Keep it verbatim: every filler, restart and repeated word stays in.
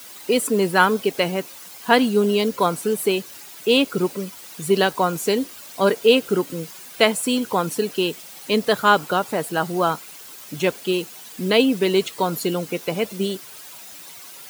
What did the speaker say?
इस निज़ाम के तहत हर यूनियन कौंसिल से एक रुकन ज़िला कौंसिल और एक रुकन तहसील कौंसिल के इंतखाब का फ़ैसला हुआ, जबकि नई विलेज कौंसिलों के तहत भी